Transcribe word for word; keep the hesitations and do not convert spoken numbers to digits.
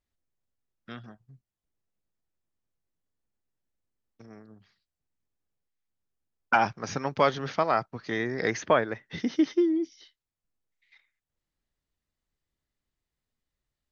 Uhum. Hum. Ah, mas você não pode me falar, porque é spoiler.